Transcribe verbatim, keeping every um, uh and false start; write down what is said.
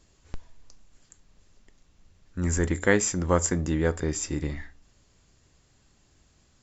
не зарекайся двадцать девятая серия